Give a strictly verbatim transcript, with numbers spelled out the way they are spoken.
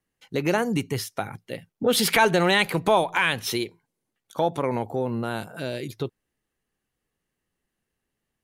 le grandi testate non si scaldano neanche un po', anzi coprono con eh, il totale